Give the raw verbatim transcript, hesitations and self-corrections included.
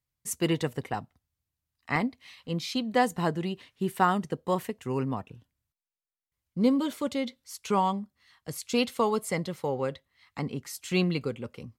spirit of the club. And in Shibdas Bhaduri, he found the perfect role model. Nimble-footed, strong, a straightforward centre-forward, and extremely good-looking.